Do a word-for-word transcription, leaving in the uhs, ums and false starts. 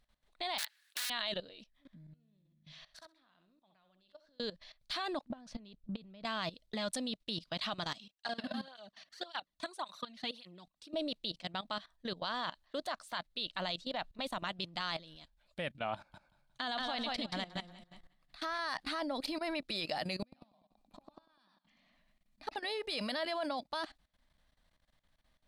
นี่แหละง่ายเลยคำถามของเราวันนี้ก็คือถ้านกบางชนิดบินไม่ได้แล้วจะมีปีกไว้ทำอะไรเออคือแบบทั้งสองคนเคยเห็นนกที่ไม่มีปีกกันบ้างปะหรือว่ารู้จักสัตว์ปีกอะไรที่แบบไม่สามารถบินได้อะไรเงี้ยเป็ดเหรออ่ะแล้วพลอยนึกถึงอะไรถ้าถ้านกที่ไม่มีปีกอ่ะนึกไม่ออกเพราะว่าถ้ามันไม่มีปีกไม่น่าเรียกว่านกปะ